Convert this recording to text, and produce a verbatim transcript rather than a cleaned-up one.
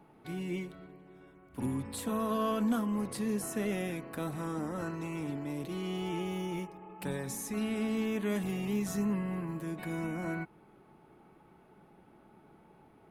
पूछो न मुझसे कहानी मेरी कैसी रही जिंदगानी।